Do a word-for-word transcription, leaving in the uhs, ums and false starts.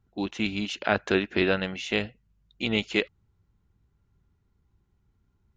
قوطی هیچ عطاری پیدا نمیشه اینه که